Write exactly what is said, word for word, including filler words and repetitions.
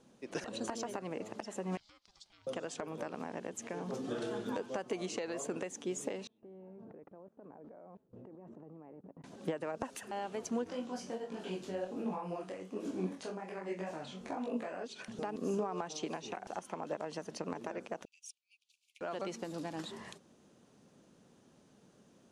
Așa s-a nimerit, așa s-a nimerit. Chiar așa multă lume, vedeți că toate ghișele sunt deschise și cred că o să meargă. Trebuia să venim mai repede. E adevărat. Aveți multe impozite de plătit? Nu am multe. Cel mai grav e garajul. Că am un garaj. Dar nu am mașină și asta mă deranjează cel mai tare. Că plătiți pentru garaj.